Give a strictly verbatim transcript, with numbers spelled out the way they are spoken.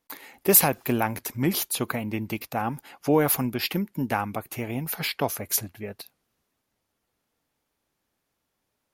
Deshalb gelangt Milchzucker in den Dickdarm, wo er von bestimmten Darmbakterien verstoffwechselt wird.